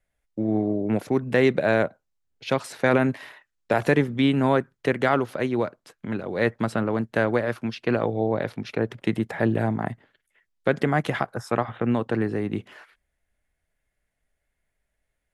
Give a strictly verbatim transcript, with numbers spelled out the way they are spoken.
ومفروض ده يبقى شخص فعلا تعترف بيه، ان هو ترجع له في اي وقت من الاوقات، مثلا لو انت واقع في مشكله او هو واقع في مشكله تبتدي تحلها معاه. فانت معاكي حق الصراحه في النقطه اللي زي دي.